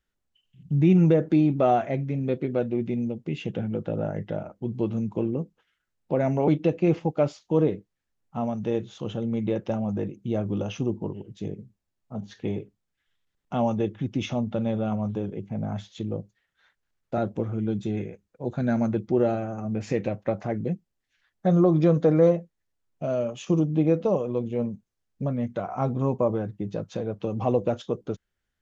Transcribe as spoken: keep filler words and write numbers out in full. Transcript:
দিনব্যাপী বা একদিন ব্যাপী বা দুই দিন ব্যাপী, সেটা হলো তারা এটা উদ্বোধন করলো। পরে আমরা ওইটাকে ফোকাস করে আমাদের সোশ্যাল মিডিয়াতে আমাদের ইয়াগুলা শুরু করব, যে আজকে আমাদের কৃতি সন্তানেরা আমাদের এখানে আসছিল, তারপর হইলো যে ওখানে আমাদের পুরা আমাদের সেট আপটা থাকবে। কারণ লোকজন তাহলে আহ শুরুর দিকে তো লোকজন মানে একটা আগ্রহ পাবে আর কি, আচ্ছা এরা তো ভালো কাজ করতে